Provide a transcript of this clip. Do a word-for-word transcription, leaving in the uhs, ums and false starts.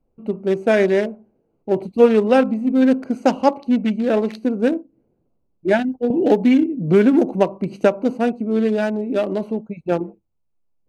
YouTube vs. o tutorial'lar bizi böyle kısa hap gibi bilgiye alıştırdı. Yani o o bir bölüm okumak bir kitapta sanki böyle yani ya nasıl okuyacağım?